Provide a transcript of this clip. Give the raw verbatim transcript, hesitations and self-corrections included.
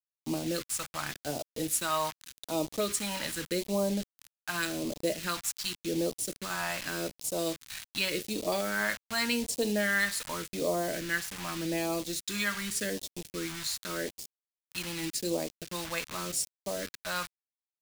my milk supply up. And so um, protein is a big one um, that helps keep your milk supply up. So yeah, if you are planning to nurse, or if you are a nursing mama now, just do your research before you start getting into like the whole weight loss part of